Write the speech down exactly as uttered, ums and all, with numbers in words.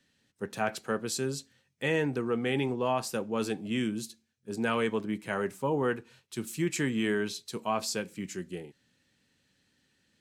for tax purposes, and the remaining loss that wasn't used is now able to be carried forward to future years to offset future gain.